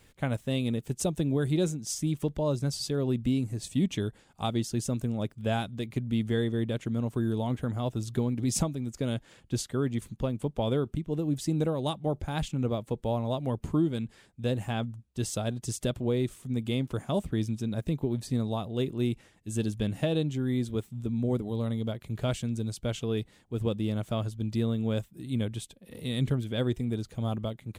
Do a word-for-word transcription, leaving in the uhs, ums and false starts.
kind of thing. And if it's something where he doesn't see football as necessarily being his future, obviously something like that that could be very, very detrimental for your long-term health is going to be something that's going to discourage you from playing football. There are people that we've seen that are a lot more passionate about football and a lot more proven that have decided to step away from the game for health reasons. And I think what we've seen a lot lately is it has been head injuries with the more that we're learning about concussions, and especially with what the N F L has been dealing with, you know, just in terms of everything that has come out about concussions